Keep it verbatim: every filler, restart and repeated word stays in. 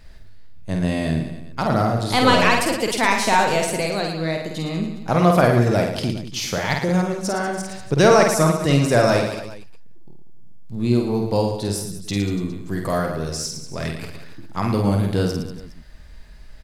And then, I don't know. I just and, like, like, I took the trash out yesterday while you were at the gym. I don't know if I really, like, keep track of how many times. But there are, like, some things that, like, we will both just do regardless. Like, I'm the one who doesn't.